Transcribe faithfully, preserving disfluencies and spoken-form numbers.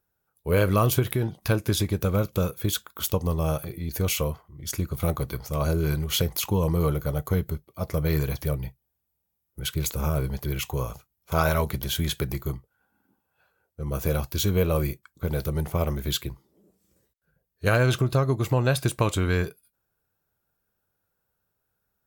Og ef Landsvirkjun teldi sig geta verndað fiskstofnana í Þjórsá í slíkum framkvæmdum, þá hefðu þið nú seint skoðað möguleikann að kaupa upp alla veiðir eftir ánni. Mér skilst að það hefði myndi verið skoðað. Það er ágætis vísbendingum um að þeir átti sig vel á því hvernig þetta mun fara með fiskinn. Já, ef við skulum taka okkur smá nestispásu við